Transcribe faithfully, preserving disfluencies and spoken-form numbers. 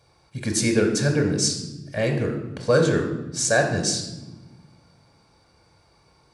You could see their tenderness, anger, pleasure, sadness.